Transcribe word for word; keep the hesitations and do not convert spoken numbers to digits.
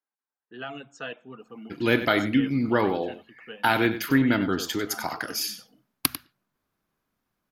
led by Newton Rowell, added three members to its caucus.